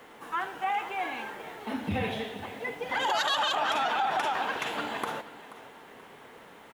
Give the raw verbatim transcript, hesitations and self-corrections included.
I'm begging. I'm begging.